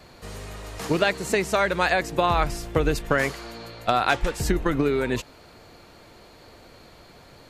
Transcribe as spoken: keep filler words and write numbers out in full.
Would like to say sorry to my ex-boss for this prank. Uh, I put super glue in his